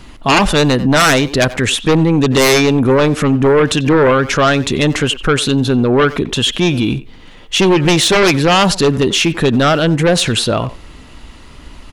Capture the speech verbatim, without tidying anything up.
Often at night, after spending the day and going from door to door trying to interest persons in the work at Tuskegee, she would be so exhausted that she could not undress herself.